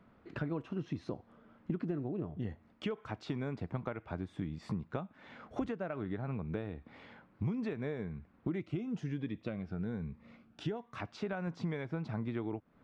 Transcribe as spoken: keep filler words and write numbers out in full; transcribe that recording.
가격을 쳐줄 수 있어. 이렇게 되는 거군요. 예. 기업 가치는 재평가를 받을 수 있으니까 호재다라고 얘기를 하는 건데, 문제는 우리 개인 주주들 입장에서는 기업 가치라는 측면에서는 장기적으로